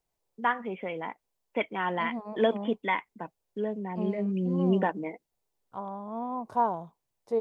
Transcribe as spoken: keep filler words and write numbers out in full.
นั่งเฉยๆแล้วเสร็จงานแล้วเริ่มคิดแล้วแบบเรื่องนั้นเรื่องนี้แบบเนี้ยอ๋อค่ะ